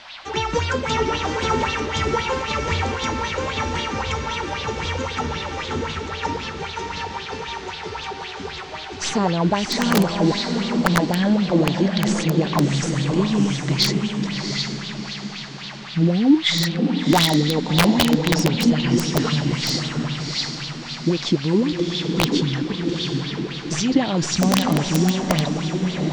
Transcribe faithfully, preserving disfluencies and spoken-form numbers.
سلام بچه های خوب، آمدم با یه قصه آموزنده قشنگ. موش و حیوانات بزرگتر از دهانش، یکی بود یکی نبود. زیر آسمان آروم در